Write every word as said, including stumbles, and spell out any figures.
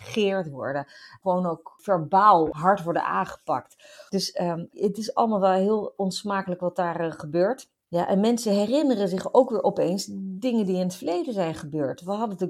gegeerd worden. Gewoon ook verbaal hard worden aangepakt. Dus um, het is allemaal wel heel onsmakelijk wat daar uh, gebeurt. Ja, en mensen herinneren zich ook weer opeens dingen die in het verleden zijn gebeurd. We hadden de